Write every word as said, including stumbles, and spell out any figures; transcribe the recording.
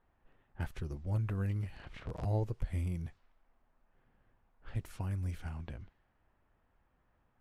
After the wondering, after all the pain, I'd finally found him.